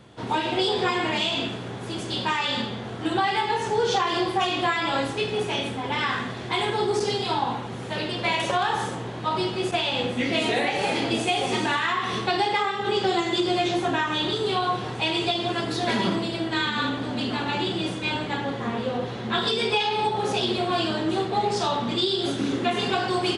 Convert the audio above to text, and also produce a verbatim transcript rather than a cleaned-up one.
or three hundred sixty-five. Lumalabas po siya yung five gallons, fifty cents na lang. Ano po gusto nyo? thirty pesos o fifty cents? fifty cents, diba? Kagandahan po nito, nandito na siya sa bahay ninyo. Anytime po na gusto natin uminom ng tubig na malinis, meron na po tayo. Ang i-demo ko po sa inyo ngayon, yung pong soft drinks. Kasi pag tubig